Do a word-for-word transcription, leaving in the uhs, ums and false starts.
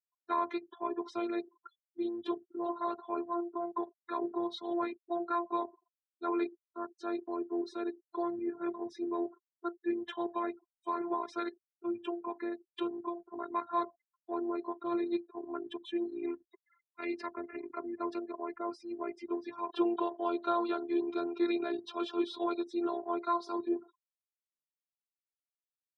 家極台獨勢力，連續拿下台灣當局九個所謂邦交國，有力壓制外部勢力干預香港事務，不斷挫敗反華勢力對中國嘅進攻同埋抹黑，捍衛國家利益同民族尊嚴。喺習近平敢於鬥爭嘅外交思維指導之下，中國外交人員近幾年嚟採取所謂嘅戰狼外交手段。